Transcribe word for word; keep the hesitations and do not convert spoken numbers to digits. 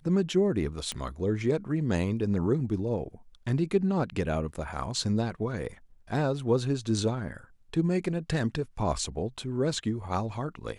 The majority of the smugglers yet remained in the room below, and he could not get out of the house in that way, as was his desire, to make an attempt if possible to rescue Hal Hartley.